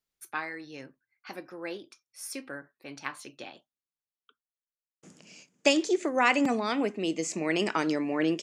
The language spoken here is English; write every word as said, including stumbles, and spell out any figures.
inspire you. Have a great, super fantastic day. Thank you for riding along with me this morning on your morning